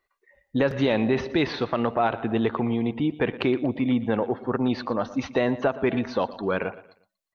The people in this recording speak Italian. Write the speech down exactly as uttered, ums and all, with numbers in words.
Le aziende spesso fanno parte delle community perché utilizzano o forniscono assistenza per il software.